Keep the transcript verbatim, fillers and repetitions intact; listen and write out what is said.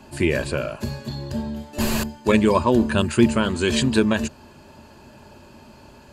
Theater. When your whole country transitioned to metro